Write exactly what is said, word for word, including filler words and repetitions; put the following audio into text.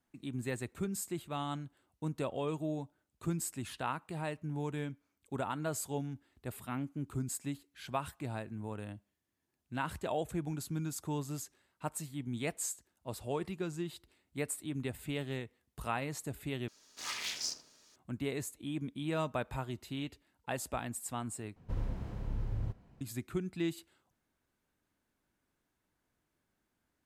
eben sehr, sehr künstlich waren und der Euro künstlich stark gehalten wurde oder andersrum der Franken künstlich schwach gehalten wurde. Nach der Aufhebung des Mindestkurses hat sich eben jetzt aus heutiger Sicht jetzt eben der faire Preis, der faire und der ist eben eher bei Parität als bei eins Komma zwanzig. Sekündlich